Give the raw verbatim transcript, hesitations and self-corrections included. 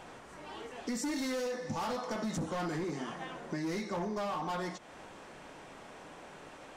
इसीलिए भारत कभी झुका नहीं है। मैं यही कहूँगा हमारे